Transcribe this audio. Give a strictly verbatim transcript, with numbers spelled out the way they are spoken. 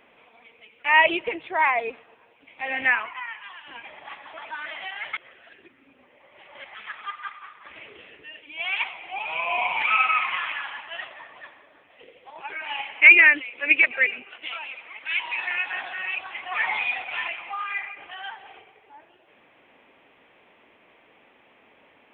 Uh, you can try. I don't know. Hang on, let me get Brittany.